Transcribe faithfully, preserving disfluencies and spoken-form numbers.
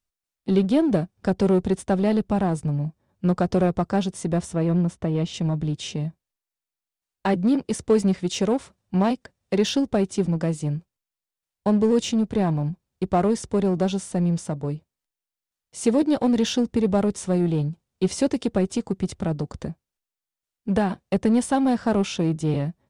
Легенда, которую представляли по-разному, но которая покажет себя в своем настоящем обличии. Одним из поздних вечеров Майк решил пойти в магазин. Он был очень упрямым и порой спорил даже с самим собой. Сегодня он решил перебороть свою лень и все-таки пойти купить продукты. Да, это не самая хорошая идея,